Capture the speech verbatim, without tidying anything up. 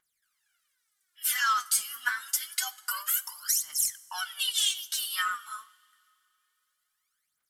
There are two mountaintop golf courses on Nishikiyama.